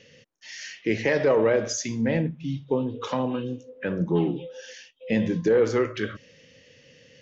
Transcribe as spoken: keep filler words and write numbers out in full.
He had already seen many people come and go in the desert